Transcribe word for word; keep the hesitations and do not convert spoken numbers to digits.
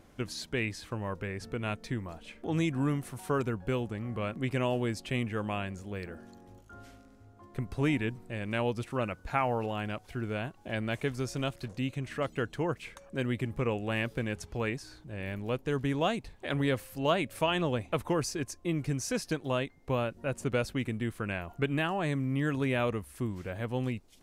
of space from our base, but not too much. We'll need room for further building, but we can always change our minds later. Completed, and now we'll just run a power line up through that, and that gives us enough to deconstruct our torch. Then we can put a lamp in its place, and let there be light. And we have flight, finally! Of course, it's inconsistent light, but that's the best we can do for now. But now I am nearly out of food. I have only